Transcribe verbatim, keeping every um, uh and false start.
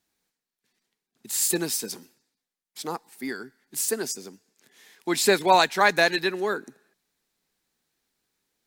It's cynicism. It's not fear. It's cynicism, which says, well, I tried that and it didn't work.